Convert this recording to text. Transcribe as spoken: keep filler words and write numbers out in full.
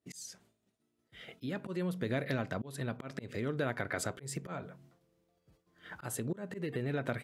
Y ya podríamos pegar el altavoz en la parte inferior de la carcasa principal. Asegúrate de tener la tarjeta